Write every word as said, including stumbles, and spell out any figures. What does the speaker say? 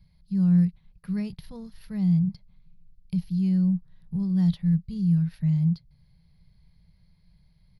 your grateful friend, if you will let her be your friend.